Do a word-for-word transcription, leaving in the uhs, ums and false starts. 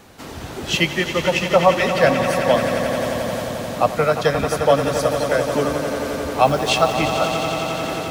শীঘ্রই প্রকাশিত হবে চ্যানেল স্পন্দন। আপনারা চ্যানেল স্পন্দন সাবস্ক্রাইব করুন, আমাদের সাথেই থাকুন।